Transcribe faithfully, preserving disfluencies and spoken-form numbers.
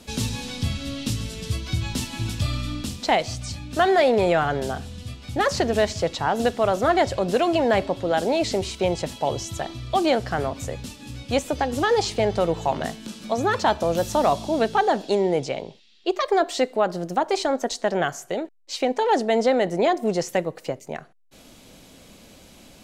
Cześć, mam na imię Joanna. Nadszedł wreszcie czas, by porozmawiać o drugim najpopularniejszym święcie w Polsce – o Wielkanocy. Jest to tak zwane święto ruchome. Oznacza to, że co roku wypada w inny dzień. I tak na przykład w dwa tysiące czternastym świętować będziemy dnia dwudziestego kwietnia.